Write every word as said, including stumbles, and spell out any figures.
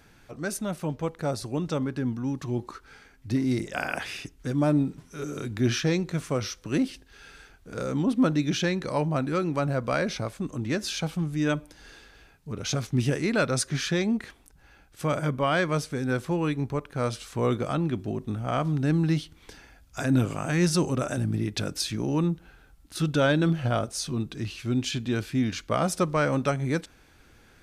Messner vom Podcast Runter mit dem Blutdruck punkt de. Ja, wenn man äh, Geschenke verspricht, äh, muss man die Geschenke auch mal irgendwann herbeischaffen. Und jetzt schaffen wir, oder schafft Michaela das Geschenk herbei, was wir in der vorigen Podcast-Folge angeboten haben, nämlich eine Reise oder eine Meditation zu deinem Herz. Und ich wünsche dir viel Spaß dabei und danke jetzt.